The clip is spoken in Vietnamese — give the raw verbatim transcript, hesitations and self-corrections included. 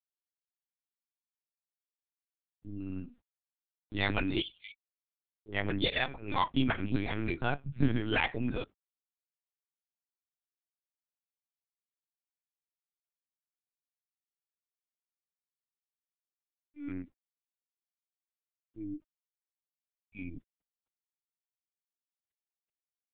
Ừm. Nhà mình thì nhà mình dễ lắm, ngọt với mặn người ăn được hết, lạc cũng được. Ừm. Ừm. Ừm.